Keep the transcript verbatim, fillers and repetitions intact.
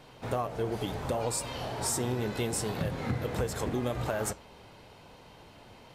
Thought there would be dolls singing and dancing at a place called Luna Plaza.